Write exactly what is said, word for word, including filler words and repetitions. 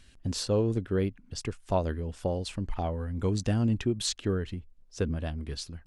And so the great Mister Fothergill falls from power and goes down into obscurity, said Madame Goesler.